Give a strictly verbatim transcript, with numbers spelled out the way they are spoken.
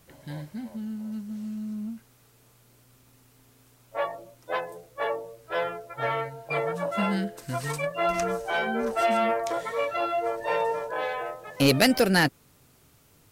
E bentornati